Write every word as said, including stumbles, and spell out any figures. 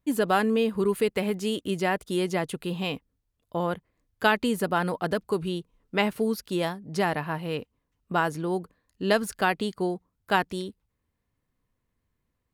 زبان میں حروف تہجی ایجاد کیے جا چکے ہیں اور کاٹی زبان و ادب کو بھی محفوظ کیا جا رہا ہے بعض لوگ لفظ کاٹی کو کاتی